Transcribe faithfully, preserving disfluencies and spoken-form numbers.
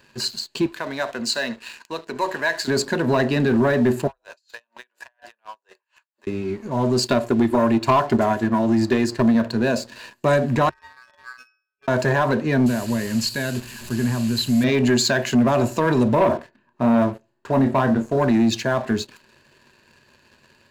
keep coming up and saying, look, the book of Exodus could have like ended right before this. And we'd have had, you know, the, the, all the stuff that we've already talked about in all these days coming up to this. But God, uh, to have it end that way. Instead, we're going to have this major section, about a third of the book, uh, twenty-five to forty, these chapters,